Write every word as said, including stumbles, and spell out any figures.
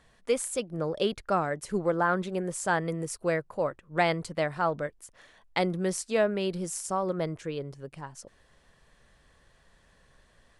This signal, eight guards who were lounging in the sun in the square court ran to their halberts, and Monsieur made his solemn entry into the castle.